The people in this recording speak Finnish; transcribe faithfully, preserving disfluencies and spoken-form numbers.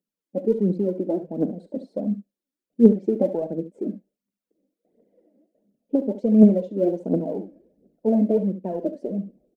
ja pysyin silti vahvana uskossaan. Juuri sitä tarvitsin. Lopuksi Neeves vielä sanoo, olen tehnyt päätökseni.